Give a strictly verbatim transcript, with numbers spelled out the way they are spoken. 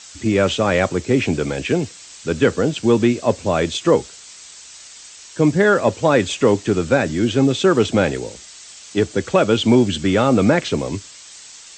P S I application dimension, the difference will be applied stroke. Compare applied stroke to the values in the service manual. If the clevis moves beyond the maximum,